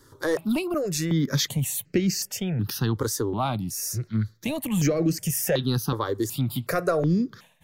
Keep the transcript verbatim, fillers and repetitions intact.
É, lembram de, acho que é Space Team, que saiu pra celulares? Uh-uh. Tem outros jogos que seguem essa vibe, assim, que cada um